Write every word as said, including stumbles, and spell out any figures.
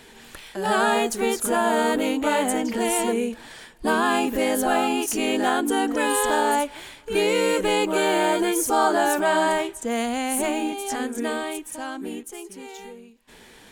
Light returning bright and clear, life is waking underground, you beginnings fall right, day and night are meeting to tree.